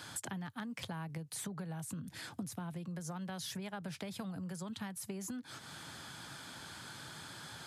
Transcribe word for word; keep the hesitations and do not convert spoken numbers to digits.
ist eine Anklage zugelassen. Und zwar wegen besonders schwerer Bestechung im Gesundheitswesen.